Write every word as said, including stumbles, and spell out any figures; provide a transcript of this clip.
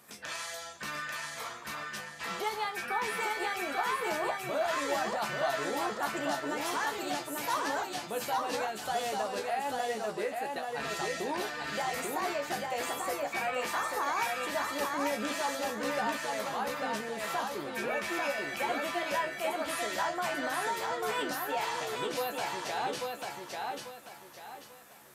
Dengan konsep yang baru, berwajah baru, tapi dengan penonton tapi dengan penonton bersama dengan saya Double S Layan Update setiap hari Sabtu dan saya Syarikat setiap hari Ahad sudah sudah menyajikan berita saya baca satu dua tiga dan juga dalam Facebook Selamat Malam Malaysia. Lupa saksikan, lupa saksikan.